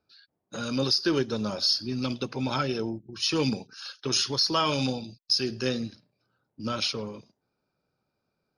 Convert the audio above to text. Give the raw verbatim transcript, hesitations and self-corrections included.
милостивий до нас, він нам допомагає у, у всьому. Тож вославимо цей день нашого